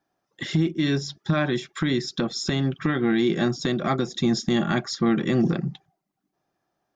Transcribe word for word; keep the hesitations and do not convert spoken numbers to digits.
He is parish priest of Saint Gregory and Saint Augustine's near Oxford, England.